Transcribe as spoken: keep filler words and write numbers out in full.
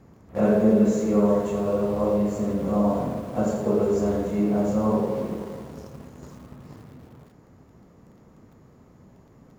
در دل سیاه چاره‌های زندان از غل و زنجیر عذاب بود.